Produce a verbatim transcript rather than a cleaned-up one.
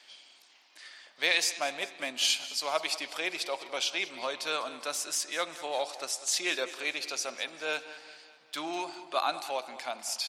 Wer ist mein Mitmensch? So habe ich die Predigt auch überschrieben heute, und das ist irgendwo auch das Ziel der Predigt, dass am Ende du beantworten kannst.